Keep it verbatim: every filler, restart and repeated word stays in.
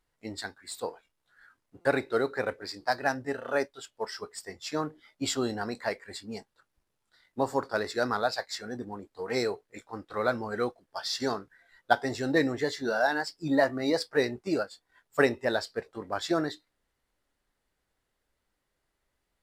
en San Cristóbal, un territorio que representa grandes retos por su extensión y su dinámica de crecimiento. Hemos fortalecido además las acciones de monitoreo, el control al modelo de ocupación, la atención de denuncias ciudadanas y las medidas preventivas frente a las perturbaciones